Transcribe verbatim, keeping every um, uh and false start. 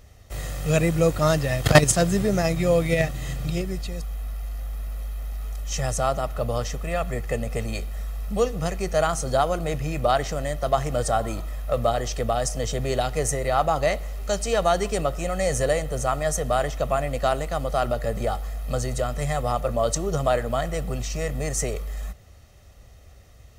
गरीब लोग कहाँ जाए, सब्ज़ी भी महंगी हो गया है, ये भी चीज़। शहजाद आपका बहुत शुक्रिया अपडेट करने के लिए। मुल्क भर की तरह सजावल में भी बारिशों ने तबाही मचा दी। बारिश के बायस नशेबी इलाके ज़ेर आब आ गए। कच्ची आबादी के मकीनों ने ज़िला इंतजामिया से बारिश का पानी निकालने का मुतालबा कर दिया। मजीद जानते हैं वहाँ पर मौजूद हमारे नुमाइंदे गुलशेर मीर से।